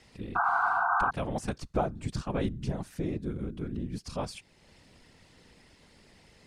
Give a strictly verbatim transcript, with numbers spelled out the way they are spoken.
Et t'as vraiment cette patte du travail bien fait de, de l'illustration.